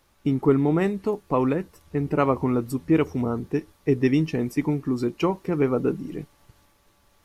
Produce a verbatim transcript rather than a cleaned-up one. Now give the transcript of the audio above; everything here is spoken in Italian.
In quel momento Paulette entrava con la zuppiera fumante e De Vincenzi concluse ciò che aveva da dire.